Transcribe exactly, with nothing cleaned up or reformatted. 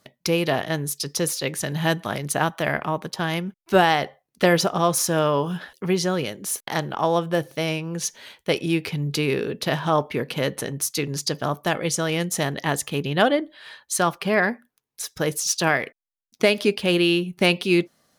data and statistics and headlines out there all the time, but there's also resilience and all of the things that you can do to help your kids and students develop that resilience. And as Katie noted, self-care is a place to start. Thank you, Katie. Thank you.